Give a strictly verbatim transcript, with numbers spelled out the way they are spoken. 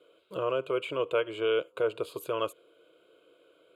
Áno, je to väčšinou tak, že každá sociálna